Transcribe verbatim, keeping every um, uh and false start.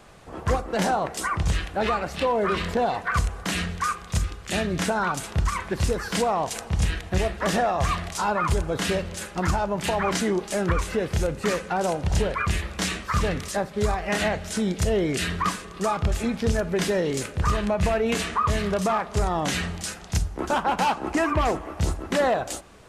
What the hell? I got a story to tell. Anytime, the shit's swell. And what the hell? I don't give a shit. I'm having fun with you and the shit's legit. I don't quit. Spinx, S P I N X C A. Rapping each and every day. And my buddy in the background. Gizmo! Yeah!